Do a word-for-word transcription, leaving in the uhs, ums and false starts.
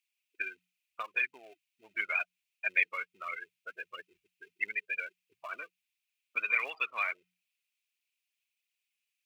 Because some people will do that and they both know that they're both interested, even if they don't define it. But there are also times